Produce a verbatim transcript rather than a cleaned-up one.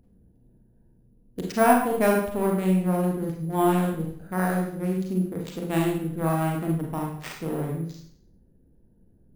The traffic out Torbay Road was wild, with cars racing for Stavanger Drive and the box stores.